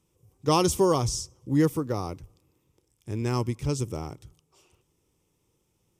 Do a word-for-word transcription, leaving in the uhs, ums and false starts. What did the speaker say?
God is for us. We are for God. And now, because of that,